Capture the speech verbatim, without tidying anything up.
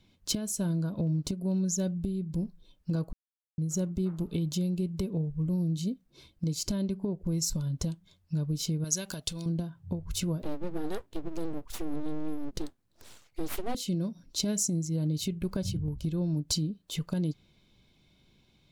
kyasanga omuti gw'omuzabbiibu nga emizabbiibu egyengedde obulungi ne kitandika okweswanta nga bwe kyebaza Katonda okukiwa ebibala ebigenda okukiwonya ennyonta. Ekiba kino kyasinzira ne kidduka kibuukira omuti kyokka ne